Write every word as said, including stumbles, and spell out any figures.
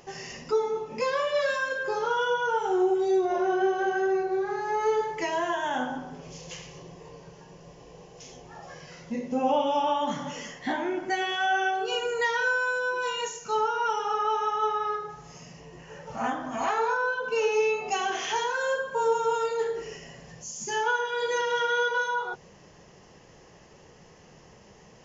Con ito ang tanging nais ko, ang aking kahapon. Sana